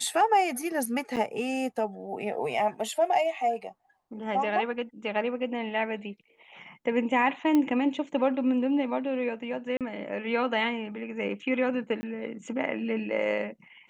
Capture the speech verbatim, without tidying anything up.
مش فاهمة هي دي لازمتها إيه، طب ويع ويع مش فاهمة أي حاجة، دي دي فاهمة؟ غريبة جدًا دي غريبة جدًا اللعبة دي. طب أنتِ عارفة إن كمان شُفت برضه من ضمن برضه الرياضيات زي ما الرياضة يعني بيقول لِك زي في رياضة ال السباق لل